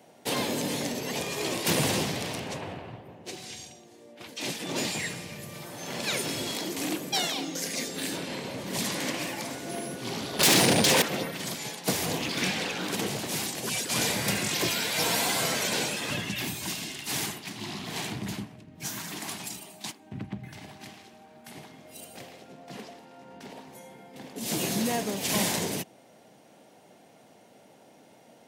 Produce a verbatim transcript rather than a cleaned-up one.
Never fall.